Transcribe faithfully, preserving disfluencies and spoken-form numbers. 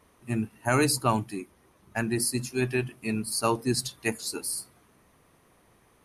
in Harris County and is situated in southeast Texas.